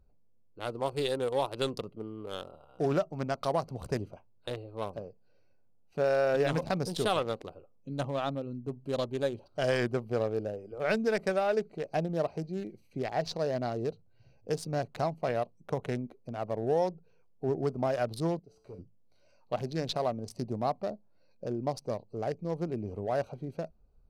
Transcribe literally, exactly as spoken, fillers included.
لحد ما في أنا واحد انطرد من آه ولا ومن نقابات مختلفة. ايه واضح. فيعني متحمس ان شاء الله بيطلع له. انه عمل دبر بليل. اي دبر بليل. وعندنا كذلك انمي راح يجي في عشرة يناير اسمه كامفاير كوكينج ان اذر وورلد with my absurd skill. راح يجي ان شاء الله من استديو مابا. المصدر لايت نوفل اللي هي رواية خفيفة